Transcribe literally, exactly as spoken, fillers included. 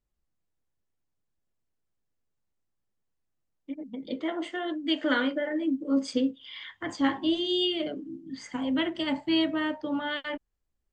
হ্যাঁ, হ্যাঁ, এটা অবশ্য দেখলাম, এই কারণেই বলছি। আচ্ছা, এই সাইবার ক্যাফে বা তোমার